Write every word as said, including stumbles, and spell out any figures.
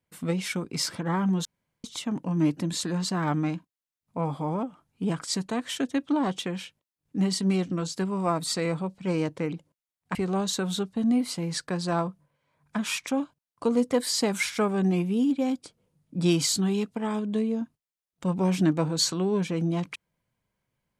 вийшов із храму з обличчям омитим сльозами. «Ого, як це так, що ти плачеш?» – незмірно здивувався його приятель. А філософ зупинився і сказав: «А що, коли те все, в що вони вірять, дійсно є правдою? Побожне богослуження,